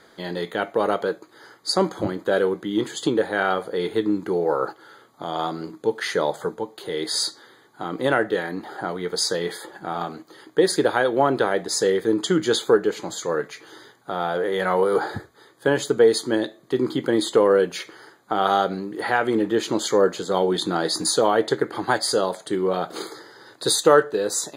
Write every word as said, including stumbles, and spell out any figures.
And it got brought up at some point that it would be interesting to have a hidden door, um, bookshelf or bookcase um, in our den. Uh, we have a safe, um, basically to hide, one, to hide the safe, and two, just for additional storage. Uh, you know, finished the basement, didn't keep any storage. Um, having additional storage is always nice, and so I took it upon myself to uh, to start this.